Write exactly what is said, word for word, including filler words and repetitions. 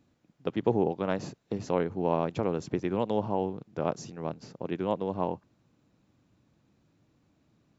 the people who organize eh sorry who are in charge of the space they do not know how the art scene runs or they do not know how